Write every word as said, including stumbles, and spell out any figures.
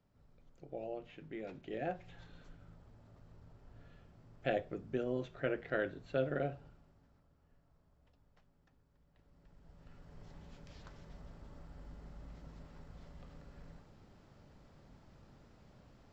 The wallet should be ungapped. Packed with bills, credit cards, et cetera.